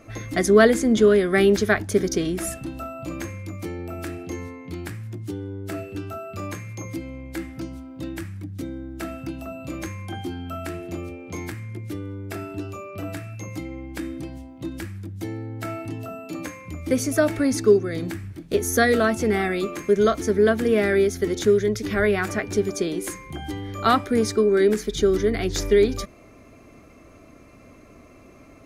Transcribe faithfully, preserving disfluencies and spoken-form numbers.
as well as enjoy a range of activities. This is our preschool room. It's so light and airy, with lots of lovely areas for the children to carry out activities. Our preschool room is for children aged three to